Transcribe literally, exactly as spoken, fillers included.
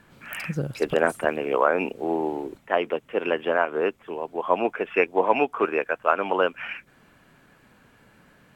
کە جەنابتان لەوێوان و تایبەتتر لە جەنابێت و بۆ هەموو کەسێک بۆ هەموو کوردێک ئەتوانم بڵێم